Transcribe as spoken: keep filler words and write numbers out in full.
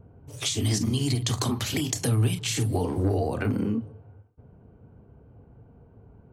Action is needed to complete the ritual, Warden.